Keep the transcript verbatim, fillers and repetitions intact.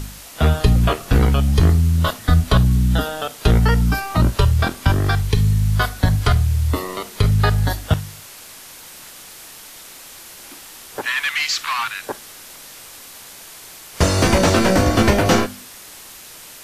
Spotted.